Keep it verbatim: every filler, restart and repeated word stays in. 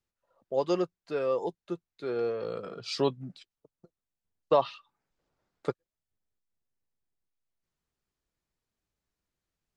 معضلة آه، قطة آه، شرود. صح.